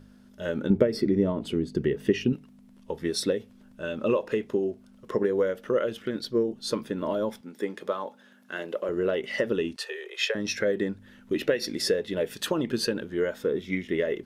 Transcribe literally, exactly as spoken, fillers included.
Um, and basically the answer is to be efficient, obviously. Um, a lot of people are probably aware of Pareto's principle, something that I often think about and I relate heavily to exchange trading, which basically said, you know, for twenty percent of your effort is usually eighty